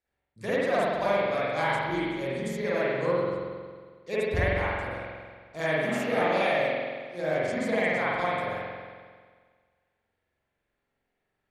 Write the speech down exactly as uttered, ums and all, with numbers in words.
They just played like last week, and U C L A murdered. It's Peacock today. And U C L A, uh, Tuesday's not playing today.